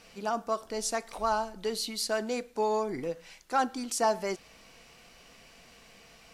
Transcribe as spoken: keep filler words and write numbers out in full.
Il emportait sa croix dessus son épaule quand il savait